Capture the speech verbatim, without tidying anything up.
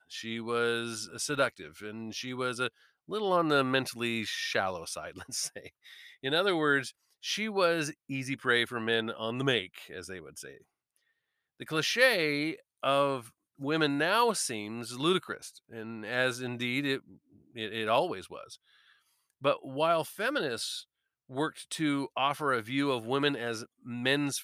She was seductive, and she was a little on the mentally shallow side, let's say. In other words, she was easy prey for men on the make, as they would say. The cliche of women now seems ludicrous, and as indeed it, it, it always was. But while feminists worked to offer a view of women as men's